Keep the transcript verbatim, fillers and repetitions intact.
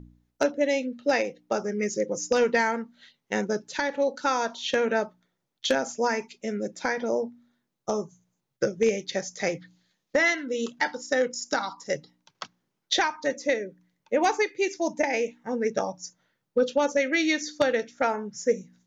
Opening played, but the music was slowed down, and the title card showed up just like in the title of the V H S tape. Then the episode started. Chapter two. It was a peaceful day, only dogs, which was a reused footage from